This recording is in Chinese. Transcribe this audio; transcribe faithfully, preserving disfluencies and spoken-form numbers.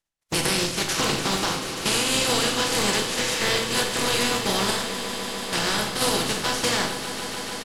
给他一些处理方法。咦，我就发现你的知识又这么渊博了。然后我就发现